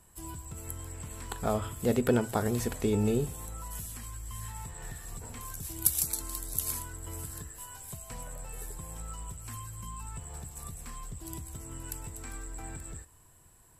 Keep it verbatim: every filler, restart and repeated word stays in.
Oh, jadi penampakannya seperti ini.